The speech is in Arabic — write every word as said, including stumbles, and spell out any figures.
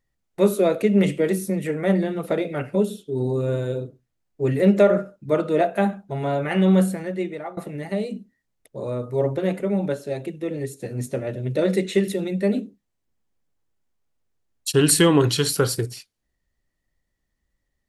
بص، هو اكيد مش باريس سان جيرمان لانه فريق منحوس و... والانتر برضو لا، هما مع ان هما السنه دي بيلعبوا في النهائي وربنا يكرمهم، بس اكيد دول نست... نستبعدهم. انت قلت تشيلسي ومين تاني؟ تشيلسي ومانشستر سيتي.